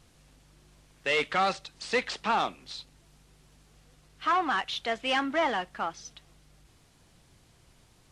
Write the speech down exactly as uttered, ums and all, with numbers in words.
They cost six pounds. How much does the umbrella cost?